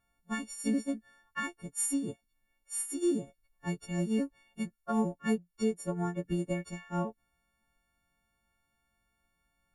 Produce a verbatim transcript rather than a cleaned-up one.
Why, Susan, I could see it. See it, I tell you. And oh, I did so want to be there to help.